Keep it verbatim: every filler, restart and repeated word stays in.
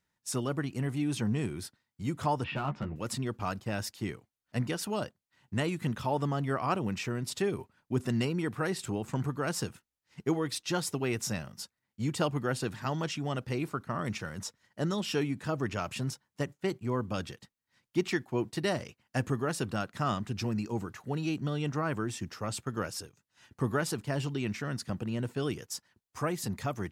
Celebrity interviews or news, you call the shots on what's in your podcast queue. And guess what? Now you can call them on your auto insurance too, with the Name Your Price tool from Progressive. It works just the way it sounds. You tell Progressive how much you want to pay for car insurance, and they'll show you coverage options that fit your budget. Get your quote today at Progressive dot com to join the over twenty-eight million drivers who trust Progressive. Progressive Casualty Insurance Company and Affiliates. Price and coverage